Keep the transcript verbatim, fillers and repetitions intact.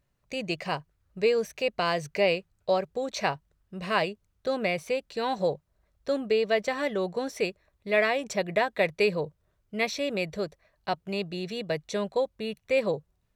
ती दिखा, वे उसके पास गए और पूछा, भाई, तुम ऐसे क्यों हो, तुम बेवजह लोगों से, लड़ाई झगडा करते हो, नशे में धुत, अपने बीवी बच्चों को पीटते हो